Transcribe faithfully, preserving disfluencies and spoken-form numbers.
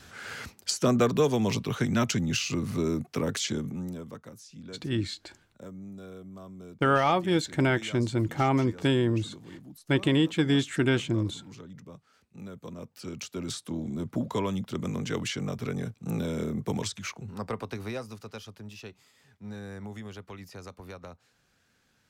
Standardowo, może trochę inaczej niż w trakcie wakacji letnich. There are obvious connections and common themes, making each of these traditions ponad czterysta półkolonii, które będą działy się na terenie pomorskich szkół. A propos tych wyjazdów, to też o tym dzisiaj mówimy, że policja zapowiada